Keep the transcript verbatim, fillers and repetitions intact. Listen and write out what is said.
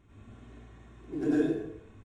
ഇത്